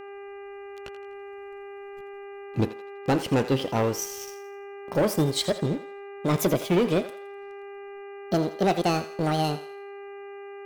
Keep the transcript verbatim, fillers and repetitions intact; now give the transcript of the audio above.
Mit manchmal durchaus großen Schritten, nahezu beflügelt, in immer wieder neue